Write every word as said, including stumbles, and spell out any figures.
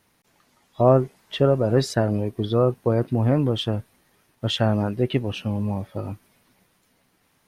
حال چرا برای سرمایه‌گذار باید مهم باشد و شرمنده که با شما موافقم.